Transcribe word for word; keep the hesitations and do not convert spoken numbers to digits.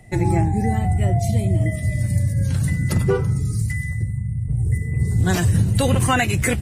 Mana to'g'ri xonaga kirib